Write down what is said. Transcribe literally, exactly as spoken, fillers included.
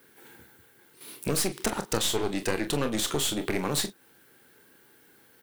Non si tratta solo di te, ritorno al discorso di prima, non si